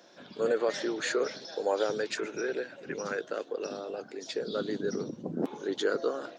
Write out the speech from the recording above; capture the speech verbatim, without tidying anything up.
Nu ne va fi ușor. Vom avea meciuri grele. Prima etapă la, la Clinceni, la liderul Ligii a doua.